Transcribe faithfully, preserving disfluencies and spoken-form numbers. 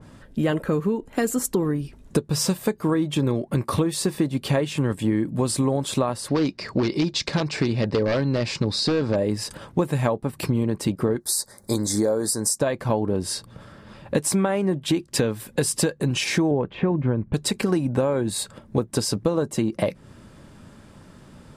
Jan Kohu has the story. The Pacific Regional Inclusive Education Review was launched last week, where each country had their own national surveys with the help of community groups, N G Os and stakeholders. Its main objective is to ensure children, particularly those with disability, act